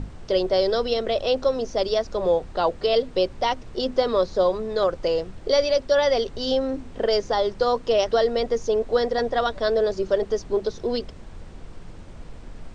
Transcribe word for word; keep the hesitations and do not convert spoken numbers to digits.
treinta de noviembre en comisarías como Cauquel, Petacc y Temozón Norte. La directora del I M S S resaltó que actualmente se encuentran trabajando en los diferentes puntos ubicados